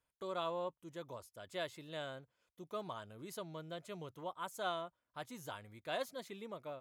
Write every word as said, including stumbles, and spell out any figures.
एकटो रावप तुज्या घोस्ताचें आशिल्ल्यान तुका मानवी संबंदांचें म्हत्व आसा हाची जाणविकायच नाशिल्ली म्हाका.